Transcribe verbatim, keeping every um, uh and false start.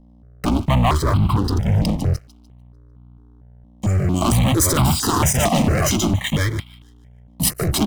damit man nachschlagen konnte. Erstmal ist der Hauptcharakter eindeutig weg.